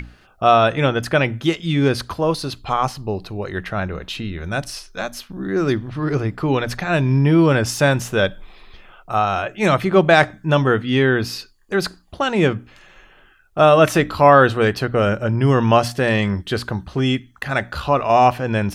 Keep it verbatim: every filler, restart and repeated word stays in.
uh, you know, that's going to get you as close as possible to what you're trying to achieve. And that's, that's really, really cool. And it's kind of new in a sense that, uh, you know, if you go back a number of years, there's plenty of, uh, let's say cars where they took a, a newer Mustang, just complete kind of cut off and then